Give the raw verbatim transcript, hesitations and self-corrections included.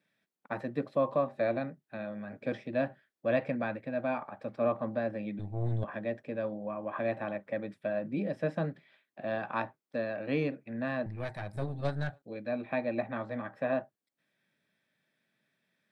هتدّيك طاقة فعلًا آآ ما انكرش ده، ولكن بعد كده بقى هتتراكم بقى زي دهون وحاجات كده و وحاجات على الكبد، فدي أساسًا آآ هت غير إنها دلوقتي هتزوّد وزنك وده الحاجة اللي إحنا عاوزين عكسها